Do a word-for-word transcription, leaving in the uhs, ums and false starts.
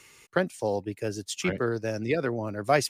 Printful because it's cheaper right. than the other one, or vice